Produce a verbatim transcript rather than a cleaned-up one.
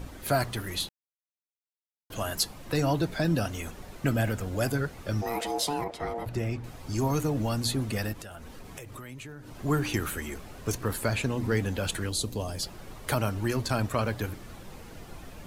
factories, plants, they all depend on you. No matter the weather, emergency, or time of day, you're the ones who get it done. At Grainger, we're here for you with professional-grade industrial supplies. Count on real-time product of